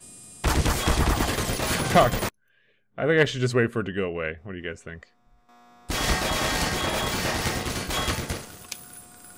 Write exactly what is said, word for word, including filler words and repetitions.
Fuck. I think I should just wait for it to go away. What do you guys think?